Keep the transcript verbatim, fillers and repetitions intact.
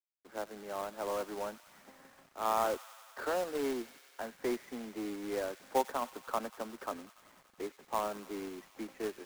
for having me on. Hello, everyone. Uh, currently, I'm facing the uh, four counts of conduct unbecoming based upon the speeches or